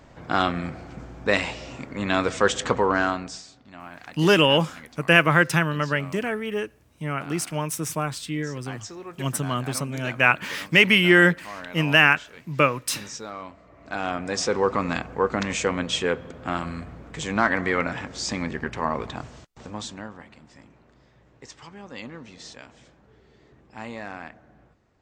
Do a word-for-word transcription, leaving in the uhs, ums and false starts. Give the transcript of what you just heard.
Um, they, you know, the first couple rounds, you know, I, I little, but they have a hard time remembering. So, did I read it? You know, at uh, least once this last year, was it a once a month I, or something like that? Maybe you're in that actually. boat. And so um, they said, work on that, work on your showmanship, because um, you're not going to be able to have, sing with your guitar all the time. The most nerve-wracking thing, it's probably all the interview stuff. I, uh,